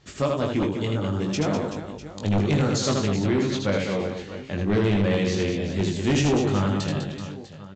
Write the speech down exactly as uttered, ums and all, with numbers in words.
felt like you were in on the joke, and you were in on something really special and really amazing, and his visual content